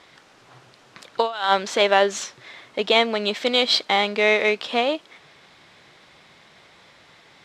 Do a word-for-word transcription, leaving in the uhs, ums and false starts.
or um, save as again when you finish, and go OK.